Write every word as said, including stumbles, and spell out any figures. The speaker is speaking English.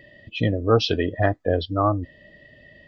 Each university act as non